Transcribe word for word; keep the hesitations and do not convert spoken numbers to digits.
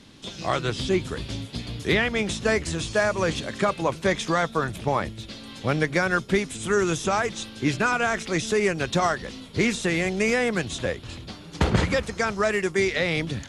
are the secret. The aiming stakes establish a couple of fixed reference points. When the gunner peeps through the sights, he's not actually seeing the target. He's seeing the aiming stakes. To get the gun ready to be aimed,